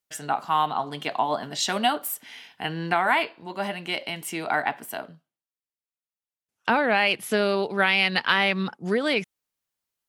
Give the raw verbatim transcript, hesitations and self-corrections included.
dot com. I'll link it all in the show notes. And all right, we'll go ahead and get into our episode. All right. So Ryan, I'm really excited